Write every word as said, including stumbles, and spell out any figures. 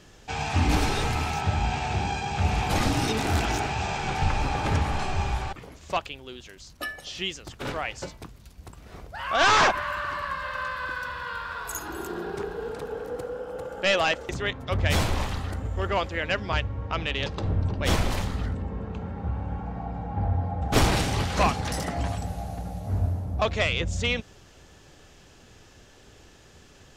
Fucking losers. Jesus Christ. Ah! Bay life. It's right. Okay. We're going through here. Never mind. I'm an idiot. Wait. Fuck. Okay, it seems